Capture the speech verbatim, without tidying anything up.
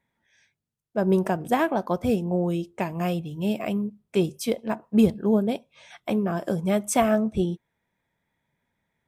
Và mình cảm giác là có thể ngồi cả ngày để nghe anh kể chuyện lặn biển luôn ấy. Anh nói ở Nha Trang thì